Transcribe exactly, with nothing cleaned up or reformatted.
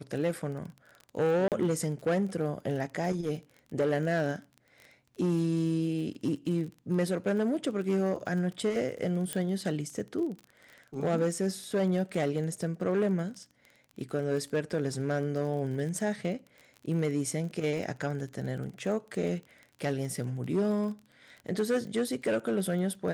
teléfono, o les encuentro en la calle de la nada y, y, y me sorprende mucho porque digo, anoche en un sueño saliste tú. Uh-huh. O a veces sueño que alguien está en problemas y cuando despierto les mando un mensaje y me dicen que acaban de tener un choque, que alguien se murió. Entonces yo sí creo que los sueños pueden